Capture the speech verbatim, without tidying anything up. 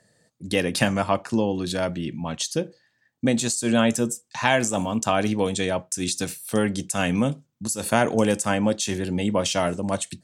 gereken ve haklı olacağı bir maçtı. Manchester United her zaman tarihi boyunca yaptığı işte Fergie time'ı bu sefer Ole time'a çevirmeyi başardı. Maç bitti.